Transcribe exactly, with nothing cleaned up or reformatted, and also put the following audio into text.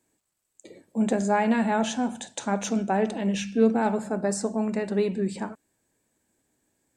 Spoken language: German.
Unter seiner Herrschaft trat schon bald eine spürbare Verbesserung der Drehbücher ein.